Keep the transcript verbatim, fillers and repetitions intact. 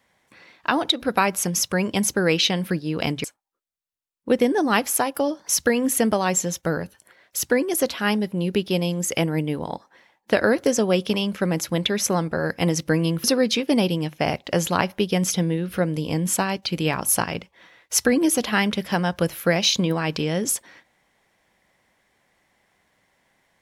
I want to provide some spring inspiration for you and yours. Within the life cycle, spring symbolizes birth. Spring is a time of new beginnings and renewal. The earth is awakening from its winter slumber and is bringing a rejuvenating effect as life begins to move from the inside to the outside. Spring is a time to come up with fresh, new ideas.